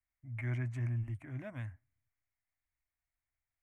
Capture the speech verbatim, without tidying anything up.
Görecelilik öyle mi?